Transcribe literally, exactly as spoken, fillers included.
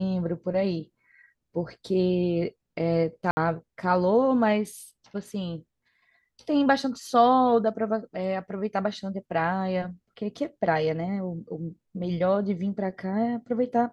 setembro, por aí. Porque é, tá calor, mas, tipo assim, tem bastante sol, dá pra é, aproveitar bastante a praia. Porque aqui é praia, né? O, o melhor de vir pra cá é aproveitar